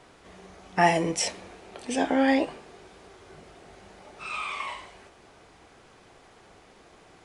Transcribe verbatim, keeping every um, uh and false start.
And is that right?